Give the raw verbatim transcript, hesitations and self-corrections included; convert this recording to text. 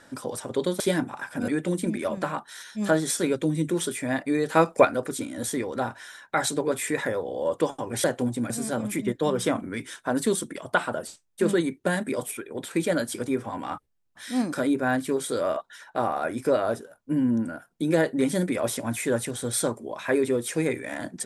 口差不多都是县吧，可能因为东京比较大，它是一个东京都市圈，因为它管的不仅是有的二十多个区，还有多少个县，东京嘛是这样，具体多少个县我没，反正就是比较大的，就是一般比较主流推荐的几个地方嘛。嗯，可能一般就是呃一个嗯，应该年轻人比较喜欢去的就是涩谷，还有就是秋叶原。